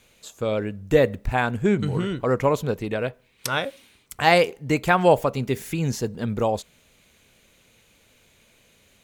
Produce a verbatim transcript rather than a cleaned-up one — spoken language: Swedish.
för deadpan-humor. Mm-hmm. Har du hört talas om det tidigare? Nej. Nej, det kan vara för att det inte finns en bra